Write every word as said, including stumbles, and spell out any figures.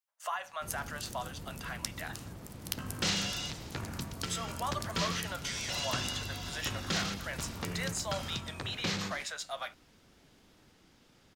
five months after his father's untimely death. So while the promotion of Yu Yunwan to the position of Crown Prince did solve the immediate crisis of a